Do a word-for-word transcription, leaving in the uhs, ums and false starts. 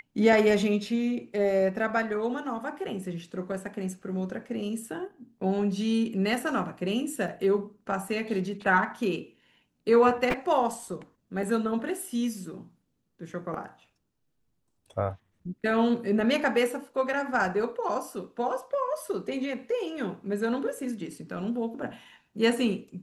E aí a gente é, trabalhou uma nova crença, a gente trocou essa crença por uma outra crença, onde nessa nova crença eu passei a acreditar que eu até posso, mas eu não preciso do chocolate. Tá. Então, na minha cabeça ficou gravado, eu posso, posso, posso, tem dinheiro? Tenho, mas eu não preciso disso, então eu não vou comprar. E assim,